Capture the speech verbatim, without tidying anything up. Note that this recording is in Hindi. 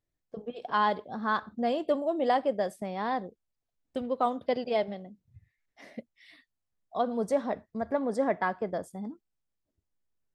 तुम भी आ हाँ नहीं, तुमको मिला के दस है यार, तुमको काउंट कर लिया है मैंने। और मुझे हट मतलब मुझे हटा के दस है ना।